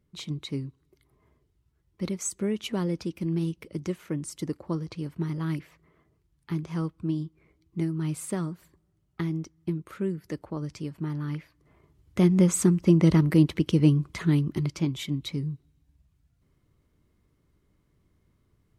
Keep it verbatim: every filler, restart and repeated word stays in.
to. But if spirituality can make a difference to the quality of my life and help me know myself and improve the quality of my life, then there's something that I'm going to be giving time and attention to.